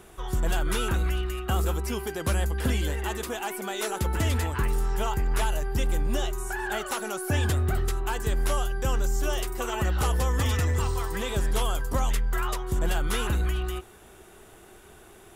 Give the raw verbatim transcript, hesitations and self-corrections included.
and I mean it. Ounce over two fifty, but I ain't from Cleveland. I just put ice in my ear like a penguin. Glock got a dick and nuts, I ain't talking no semen. I just fucked on a slut, cause I wanna pop her reading. Niggas going broke, and I mean it.